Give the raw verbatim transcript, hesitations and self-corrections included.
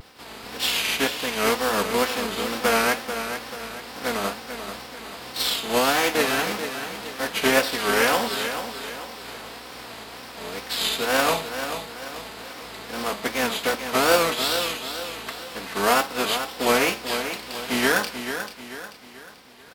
shifting over our bushings in the back. We're going to slide in our chassis rails, like so. I'm up against our posts and drop this plate here.